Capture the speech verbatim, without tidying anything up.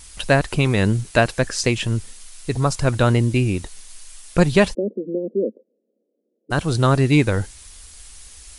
that came in, that vexation, it must have done indeed. But yet that was not it. That was not it either.